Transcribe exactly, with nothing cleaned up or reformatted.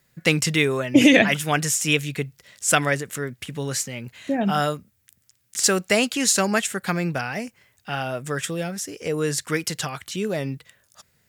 thing to do, and yeah. I just wanted to see if you could summarize it for people listening. Yeah. Uh, so thank you so much for coming by, uh, virtually, obviously. It was great to talk to you, and